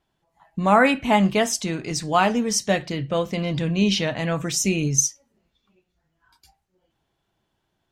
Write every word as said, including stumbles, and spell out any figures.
Mari Pangestu is widely respected both in Indonesia and overseas.